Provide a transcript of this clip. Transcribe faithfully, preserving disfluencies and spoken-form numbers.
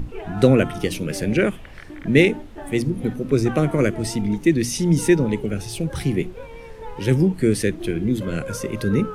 dans l'application Messenger, mais Facebook ne proposait pas encore la possibilité de s'immiscer dans les conversations privées. J'avoue que cette news m'a assez étonné,